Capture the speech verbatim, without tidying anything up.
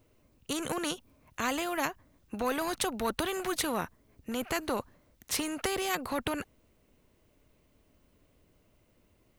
ᱤᱧ ᱩᱱᱤ ᱟᱞᱮ ᱚᱲᱟᱜ ᱵᱚᱞᱚ ᱦᱚᱪᱚ ᱵᱚᱛᱚᱨᱤᱧ ᱵᱩᱡᱷᱟᱹᱣᱟ ᱾ ᱱᱮᱛᱟᱨ ᱫᱚ ᱪᱷᱤᱱᱛᱟᱹᱭ ᱨᱮᱭᱟᱜ ᱜᱷᱚᱴᱚᱱᱟ